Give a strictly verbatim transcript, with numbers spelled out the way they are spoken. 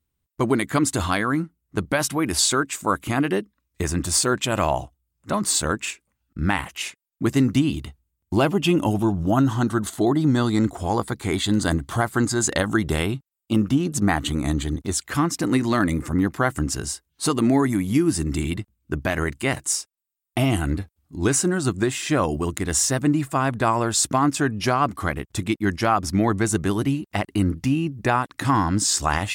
But when it comes to hiring, the best way to search for a candidate isn't to search at all. Don't search. Match with Indeed. Leveraging over one hundred forty million qualifications and preferences every day, Indeed's matching engine is constantly learning from your preferences. So the more you use Indeed, the better it gets. And listeners of this show will get a seventy-five dollars sponsored job credit to get your jobs more visibility at Indeed.com slash